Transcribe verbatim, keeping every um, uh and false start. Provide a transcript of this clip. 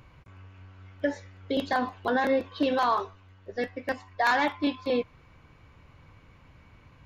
The speech of Wonwon Kimong is in Pidgin dialect due to